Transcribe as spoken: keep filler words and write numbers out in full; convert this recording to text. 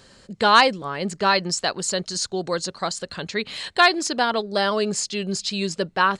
guidelines, guidance that was sent to school boards across the country, guidance about allowing students to use the bathroom